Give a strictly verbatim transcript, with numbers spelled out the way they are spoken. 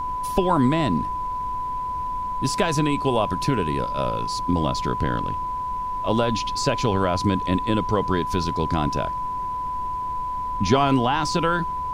four men. This guy's an equal opportunity uh, molester, apparently. Alleged sexual harassment and inappropriate physical contact. John Lasseter,